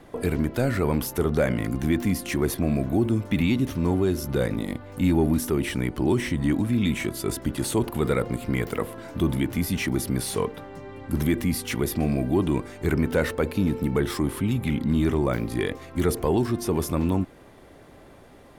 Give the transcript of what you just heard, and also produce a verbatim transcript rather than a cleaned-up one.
Эрмитажа в Амстердаме к две тысячи восьмому году переедет в новое здание, и его выставочные площади увеличатся с пятисот квадратных метров до две тысячи восьмисот. К две тысячи восьмому году Эрмитаж покинет небольшой флигель Нидерландия и расположится в основном